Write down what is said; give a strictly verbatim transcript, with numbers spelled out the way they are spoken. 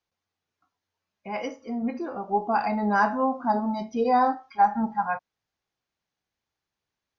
Er ist in Mitteleuropa eine Nardo-Calunetea-Klassencharakter.